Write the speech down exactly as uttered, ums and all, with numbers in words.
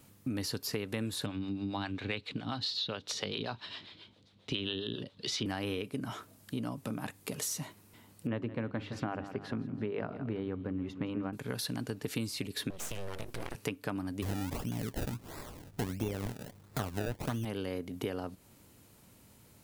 med så att säga vem som man räknas så att säga till sina egna i någon bemärkelse. Jag tänker nog kanske snarast liksom via, via jobben just med invandrare och sånt, att det finns ju liksom tänker man att de här människorna är en del av vårt samhälle, är de del av